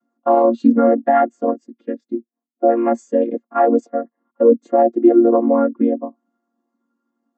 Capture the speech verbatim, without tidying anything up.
Oh, she's not a bad sort, said Kirsty, though I must say if I was her, I would try to be a little more agreeable.